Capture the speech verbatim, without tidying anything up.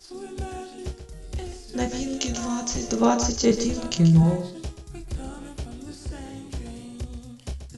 новинки двадцать двадцать один кино